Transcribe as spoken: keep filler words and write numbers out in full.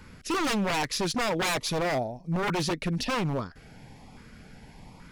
Sealing wax is not wax at all, nor does it contain wax.